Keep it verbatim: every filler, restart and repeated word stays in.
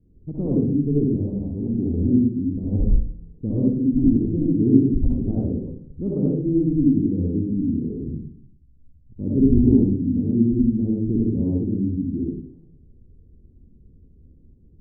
他到了新生的小场，我果然是想要想要去顾的，所以有点看不太了。那反正这件事情呢，就是呃，反正不容易，反正毕竟他是牵扯到这个世界。